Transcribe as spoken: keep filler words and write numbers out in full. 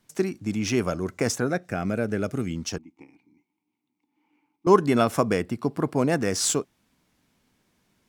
dirigeva l'orchestra da camera della provincia di Terni. L'ordine alfabetico propone adesso